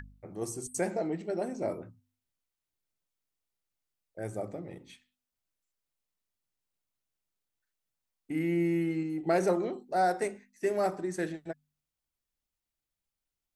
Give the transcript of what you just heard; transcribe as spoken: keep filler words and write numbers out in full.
Você certamente vai dar risada. Exatamente. E mais algum? Ah, tem, tem uma atriz, Regina.